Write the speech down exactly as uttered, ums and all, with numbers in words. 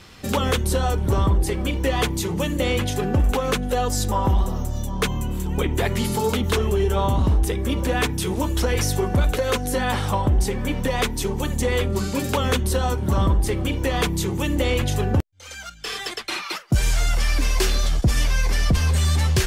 Weren't alone, take me back to an age when the world felt small. Way back before we blew it all. Take me back to a place where I felt at home. Take me back to a day when we weren't alone. Take me back to an age when